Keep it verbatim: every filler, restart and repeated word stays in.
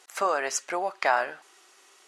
förespråkar